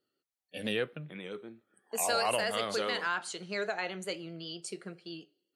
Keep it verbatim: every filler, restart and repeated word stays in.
In the open? In the open. So oh, it says equipment so, option. Here are the items that you need to compete